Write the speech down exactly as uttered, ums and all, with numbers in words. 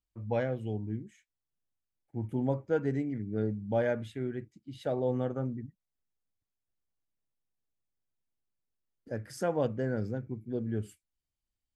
Bayağı zorluymuş. Kurtulmakta dediğin gibi böyle bayağı bir şey öğrettik. İnşallah onlardan biri. Ya kısa vadede en azından kurtulabiliyorsun.